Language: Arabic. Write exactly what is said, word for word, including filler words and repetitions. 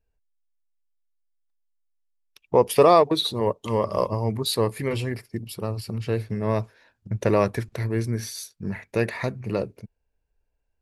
هو بصراحة بص هو هو هو بص هو في مشاكل كتير بصراحة، بس أنا شايف إن هو أنت لو هتفتح بيزنس محتاج حد، لأ